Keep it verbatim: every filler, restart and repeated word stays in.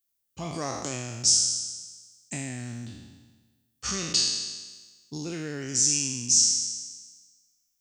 punk rock bands, and print literary zines.